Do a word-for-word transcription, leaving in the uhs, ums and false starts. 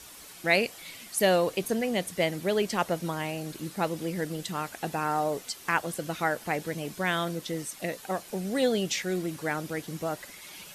right? So it's something that's been really top of mind. You probably heard me talk about Atlas of the Heart by Brene Brown, which is a, a really, truly groundbreaking book.